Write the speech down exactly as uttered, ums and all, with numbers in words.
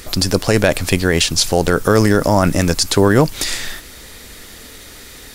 into the playback configurations folder earlier on in the tutorial.